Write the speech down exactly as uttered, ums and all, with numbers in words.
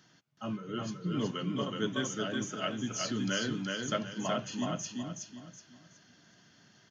Am elften November wird es einen traditionellen Sankt Martin